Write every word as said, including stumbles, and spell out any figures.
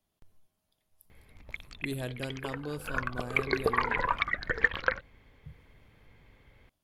We had done numbers on Miami alone.